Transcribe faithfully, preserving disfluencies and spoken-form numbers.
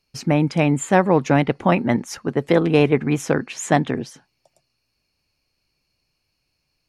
maintains several joint appointments with affiliated research centers.